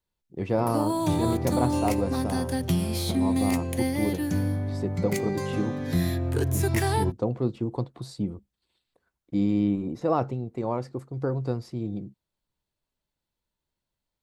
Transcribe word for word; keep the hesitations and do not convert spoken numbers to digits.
Eu já tinha meio que abraçado essa nova cultura de ser tão produtivo quanto possível, tão produtivo quanto possível. E, sei lá, tem, tem horas que eu fico me perguntando se